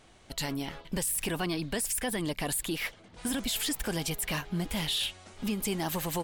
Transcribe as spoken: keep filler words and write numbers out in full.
Leczenie. Bez skierowania i bez wskazań lekarskich. Zrobisz wszystko dla dziecka. My też. Więcej na w w w